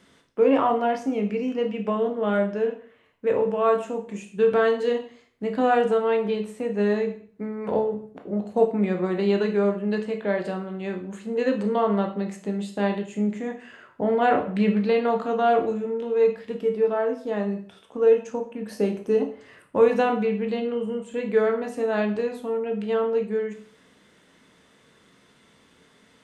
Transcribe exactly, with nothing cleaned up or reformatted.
Böyle anlarsın ya, biriyle bir bağın vardır ve o bağ çok güçlüdür. Bence ne kadar zaman geçse de mm, o, o kopmuyor böyle, ya da gördüğünde tekrar canlanıyor. Bu filmde de bunu anlatmak istemişlerdi çünkü onlar birbirlerine o kadar uyumlu ve klik ediyorlardı ki, yani tutkuları çok yüksekti. O yüzden birbirlerini uzun süre görmeselerdi, sonra bir anda görüş